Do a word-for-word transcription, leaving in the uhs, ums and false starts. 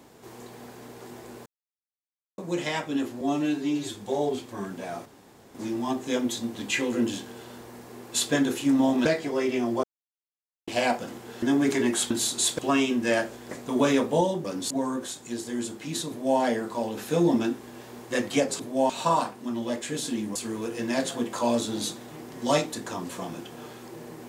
What would happen if one of these bulbs burned out? We want them to, the children to spend a few moments speculating on what happened. And then we can explain that the way a bulb works is there's a piece of wire called a filament that gets hot when electricity runs through it, and that's what causes light to come from it.